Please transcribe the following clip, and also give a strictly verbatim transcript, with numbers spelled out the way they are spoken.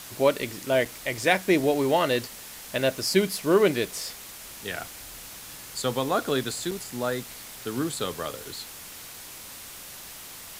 what ex like exactly what we wanted, and that the suits ruined it. Yeah. So, but luckily the suits like the Russo brothers.